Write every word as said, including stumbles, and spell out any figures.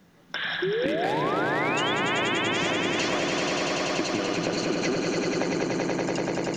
The annual is known as the drift.